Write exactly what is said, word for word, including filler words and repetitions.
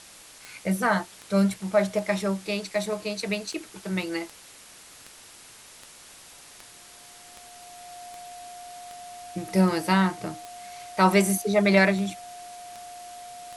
Exato. Então, tipo, pode ter cachorro-quente. Cachorro-quente é bem típico também, né? Então, exato. Talvez seja melhor a gente